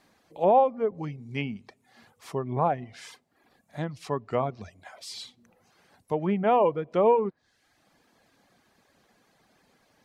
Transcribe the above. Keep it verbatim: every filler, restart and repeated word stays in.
all that we need for life and for godliness. But we know that those